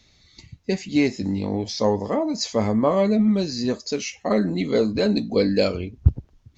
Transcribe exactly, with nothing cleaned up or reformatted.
Tafyirt-nni ur ssawḍeɣ ara ad tt-fehmeɣ alamma zziɣ-tt acḥal n yiberdan deg wallaɣ-iw.